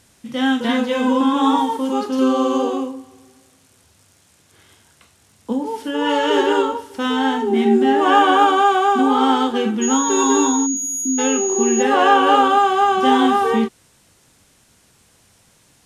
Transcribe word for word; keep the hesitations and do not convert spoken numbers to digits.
d'un vieux roman photo, aux fleurs femmes et meurs, noir et blanc, seule couleur d'un futur.